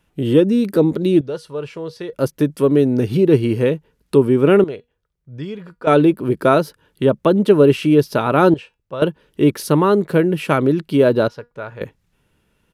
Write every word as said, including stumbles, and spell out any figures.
यदि कंपनी दस वर्षों से अस्तित्व में नहीं रही है, तो विवरण में दीर्घकालिक विकास या पंचवर्षीय सारांश पर एक समान खंड शामिल किया जा सकता है।